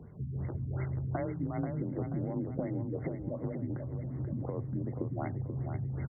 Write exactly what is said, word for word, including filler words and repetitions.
I managed just one thing, just one thing, because this is my